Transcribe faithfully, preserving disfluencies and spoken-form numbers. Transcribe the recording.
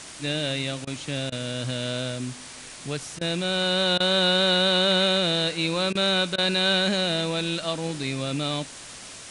لا يغشاها والسماء وما بناها والأرض وما